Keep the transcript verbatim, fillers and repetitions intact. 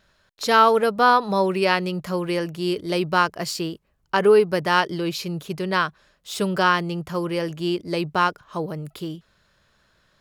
ꯆꯥꯎꯔꯕ ꯃꯧꯔꯌ ꯅꯤꯡꯊꯧꯔꯦꯜꯒꯤ ꯂꯩꯕꯥꯛ ꯑꯁꯤ ꯑꯔꯣꯏꯕꯗ ꯂꯣꯏꯁꯤꯟꯈꯤꯗꯨꯅ ꯁꯨꯡꯒꯥ ꯅꯤꯡꯊꯧꯔꯦꯜꯒꯤ ꯂꯩꯕꯥꯛ ꯍꯧꯍꯟꯈꯤ꯫